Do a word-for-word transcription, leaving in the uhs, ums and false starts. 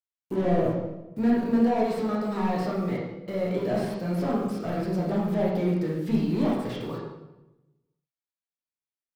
Men, men det är ju som att de här som eh, i Östensson, liksom, de verkar ju inte vilja förstå.